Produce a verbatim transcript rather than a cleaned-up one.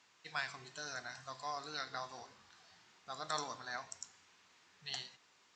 ที่ My Computer นะเราก็เลือกดาวน์โหลดเราก็ดาวน์โหลดมาแล้วนี่